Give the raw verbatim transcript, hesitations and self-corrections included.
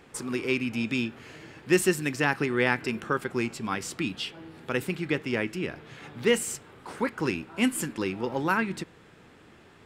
approximately eighty D B. This isn't exactly reacting perfectly to my speech, but I think you get the idea. This quickly, instantly, will allow you to